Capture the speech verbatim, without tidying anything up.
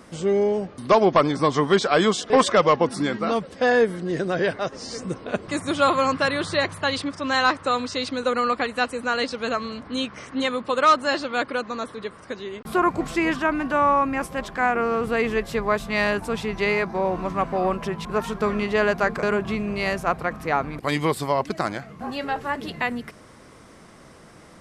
Z domu pan nie zdążył wyjść, a już puszka była podsunięta? No pewnie, no jasne. Jest dużo wolontariuszy, jak staliśmy w tunelach, to musieliśmy dobrą lokalizację znaleźć, żeby tam nikt nie był po drodze, żeby akurat do nas ludzie podchodzili. Co roku przyjeżdżamy do miasteczka rozejrzeć się właśnie, co się dzieje, bo można połączyć zawsze tą niedzielę tak rodzinnie z atrakcjami. Pani wylosowała pytanie? Nie ma wagi ani